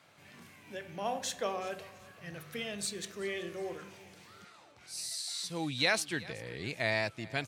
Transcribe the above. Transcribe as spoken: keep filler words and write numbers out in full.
that mocks God and offends his created order. So yesterday at the Penn